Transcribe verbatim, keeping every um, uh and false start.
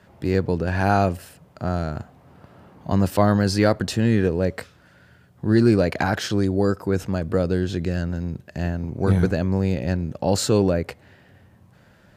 be able to have uh, on the farm is the opportunity to like really like actually work with my brothers again and, and work yeah. with Emily, and also like